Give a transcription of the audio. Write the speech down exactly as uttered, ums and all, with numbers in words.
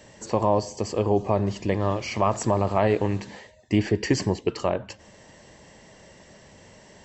voraus, dass Europa nicht länger Schwarzmalerei und Defätismus betreibt.